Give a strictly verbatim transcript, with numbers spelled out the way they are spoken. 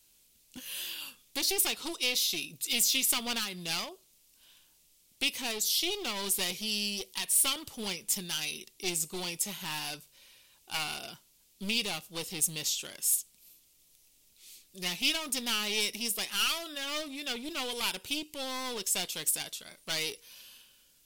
But she's like, who is she? Is she someone I know? Because she knows that he, at some point tonight, is going to have a meet up with his mistress. Now, he don't deny it. He's like, I don't know. You know, you know a lot of people, et cetera, et cetera, right?